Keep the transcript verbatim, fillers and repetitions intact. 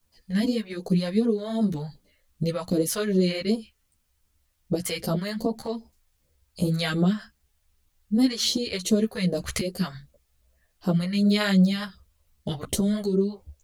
Nari ebyokurya by'oruhombo nibakoresa orureere bateekamu enkoko, enyama narishi eki orikwenda kuteekamu hamwe n'enyaanya, obutunguru